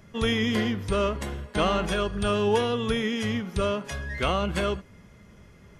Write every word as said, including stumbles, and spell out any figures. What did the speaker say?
Leave the, God help Noah, leave the, God help